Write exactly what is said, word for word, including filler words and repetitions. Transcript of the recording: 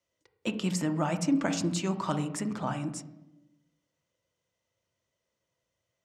It gives the right impression to your colleagues and clients